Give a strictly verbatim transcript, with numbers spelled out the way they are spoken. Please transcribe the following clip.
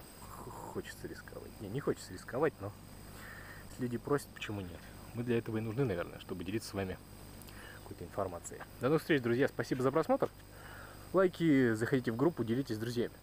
хочется рисковать. Не, не хочется рисковать, но если люди просят, почему нет? Мы для этого и нужны, наверное, чтобы делиться с вами какой-то информацией. До новых встреч, друзья. Спасибо за просмотр. Лайки, заходите в группу, делитесь с друзьями.